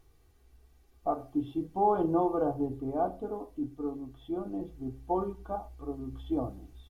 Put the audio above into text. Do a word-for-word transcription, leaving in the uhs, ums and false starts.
Participó en obras de teatro y producciones de Polka Producciones.